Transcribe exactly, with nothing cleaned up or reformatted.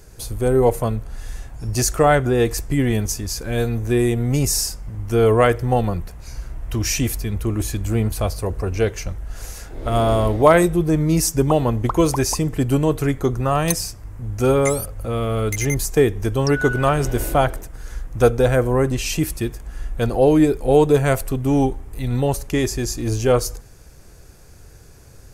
So very often describe their experiences and they miss the right moment to shift into lucid dreams, astral projection. Uh, why do they miss the moment? Because they simply do not recognize the uh, dream state. They don't recognize the fact that they have already shifted, and all, all they have to do in most cases is just